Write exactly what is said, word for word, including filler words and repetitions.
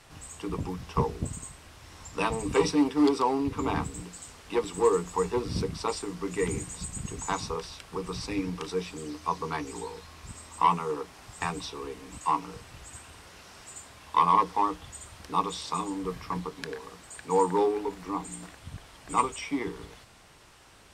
to the Buteau. Then, facing to his own command, gives word for his successive brigades to pass us with the same position of the manual, honor answering honor. On our part, not a sound of trumpet more, nor roll of drum, not a cheer,